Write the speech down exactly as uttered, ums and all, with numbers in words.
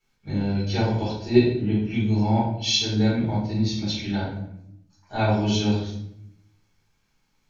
euh, qui a remporté le plus grand chelem en tennis masculin? A. Roger